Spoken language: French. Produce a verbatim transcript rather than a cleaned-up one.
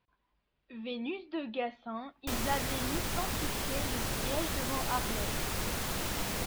Vénus de Gassin, ils avaient mis sans succès le siège devant Arles.